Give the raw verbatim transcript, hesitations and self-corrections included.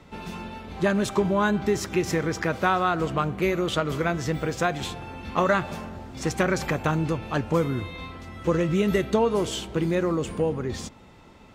Ya no es como antes que se rescataba a los banqueros, a los grandes empresarios. Ahora se está rescatando al pueblo. Por el bien de todos, primero los pobres.